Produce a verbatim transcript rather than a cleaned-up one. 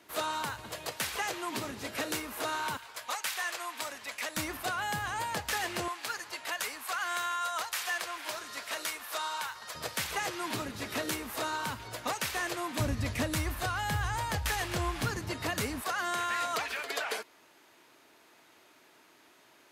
तेनू बुर्ज खलीफा ओ तेनू बुर्ज खलीफा तेनू बुर्ज खलीफा ओ तेनू बुर्ज खलीफा तेनू बुर्ज खलीफा ओ तेनू बुर्ज खलीफा तेनू बुर्ज खलीफा